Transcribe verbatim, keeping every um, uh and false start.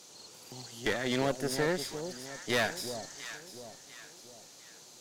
Yeah, you know what this is? Yes.